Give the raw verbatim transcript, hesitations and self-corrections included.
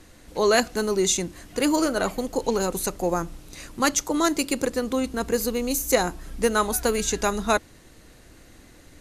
Олег Данилишин. Три голи на рахунку Олега Русакова. Матч команд, які претендують на призові місця. «Динамо» Ставище та «Ангар»